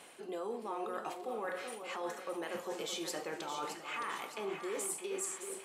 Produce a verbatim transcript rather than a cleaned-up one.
no longer afford health or medical issues that their dogs had. And this is